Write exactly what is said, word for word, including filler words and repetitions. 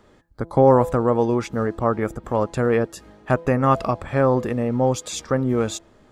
the core of the Revolutionary Party of the Proletariat, had they not upheld in a most strenuous